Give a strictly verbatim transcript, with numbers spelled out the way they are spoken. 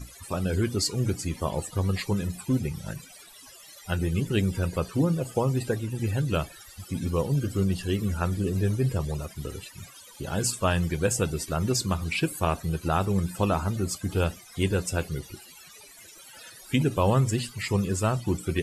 auf ein erhöhtes Ungezieferaufkommen schon im Frühling ein. An den niedrigen Temperaturen erfreuen sich dagegen die Händler, die über ungewöhnlich regen Handel in den Wintermonaten berichten. Die eisfreien Gewässer des Landes machen Schifffahrten mit Ladungen voller Handelsgüter jederzeit möglich. Viele Bauern sichten schon ihr Saatgut für die